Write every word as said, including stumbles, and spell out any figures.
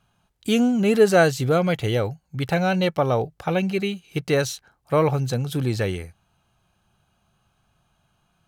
इं नैरोजा जिबा माइथायाव बिथाङा नेपालाव फालांगिरि हितेश रल्हनजों जुलि जायो।